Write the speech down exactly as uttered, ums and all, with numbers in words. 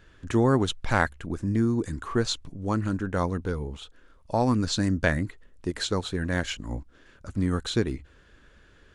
The drawer was packed with new and crisp one hundred dollar bills, all in the same bank, the Excelsior National, of New York City.